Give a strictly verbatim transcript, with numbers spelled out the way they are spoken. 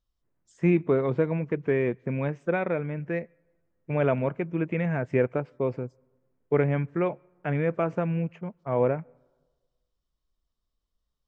Sí, pues, o sea, como que te, te muestra realmente como el amor que tú le tienes a ciertas cosas. Por ejemplo, a mí me pasa mucho ahora